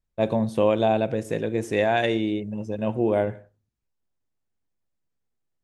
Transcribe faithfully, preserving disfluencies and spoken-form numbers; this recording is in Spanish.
la consola, la P C, lo que sea, y no sé, no jugar.